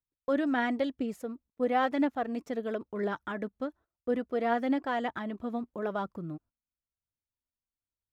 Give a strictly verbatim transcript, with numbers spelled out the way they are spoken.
ഒരു മാന്റൽപീസും പുരാതന ഫർണിച്ചറുകളും ഉള്ള അടുപ്പ് ഒരു പുരാതനകാല അനുഭവം ഉളവാക്കുന്നു